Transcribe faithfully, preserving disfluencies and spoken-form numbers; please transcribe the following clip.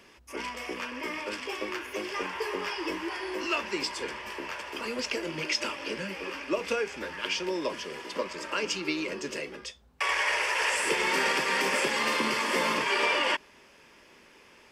Love these two. I always get them mixed up, you know. Lotto from the National Lottery sponsors I T V Entertainment.